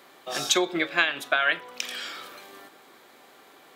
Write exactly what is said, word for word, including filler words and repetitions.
And talking of hands, Barry,